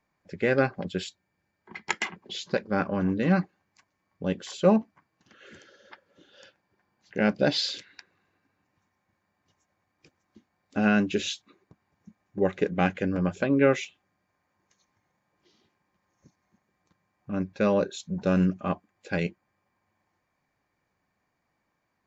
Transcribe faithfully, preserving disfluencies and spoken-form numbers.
together. I'll just stick that on there like so. Grab this and just work it back in with my fingers until it's done up tight.